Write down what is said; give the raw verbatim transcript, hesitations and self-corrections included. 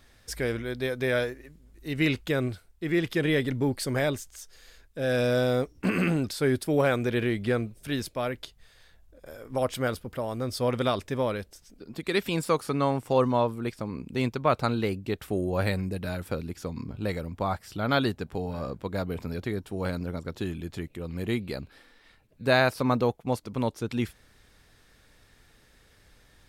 Ska jag, det, det, i, vilken, I vilken regelbok som helst eh, så är ju två händer i ryggen, frispark, eh, vart som helst på planen, så har det väl alltid varit. Jag tycker det finns också någon form av, liksom, det är inte bara att han lägger två händer där för att liksom lägga dem på axlarna lite på, på Gabriel. Jag tycker att två händer ganska tydligt trycker honom i ryggen. Det som man dock måste på något sätt lyfta